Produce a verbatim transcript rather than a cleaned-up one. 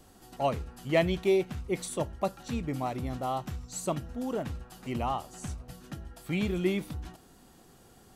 Oil यानी कि एक सौ पच्चीस बीमारियां दा संपूर्ण इलाज। Free relief